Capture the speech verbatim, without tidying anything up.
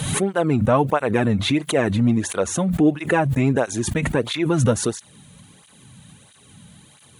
fundamental para garantir que a administração pública atenda às expectativas da sociedade.